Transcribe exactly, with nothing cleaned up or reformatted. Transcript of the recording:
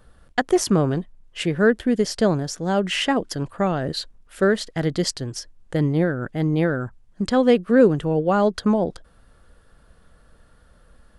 At this moment, she heard through the stillness loud shouts and cries, first at a distance, then nearer and nearer, until they grew into a wild tumult.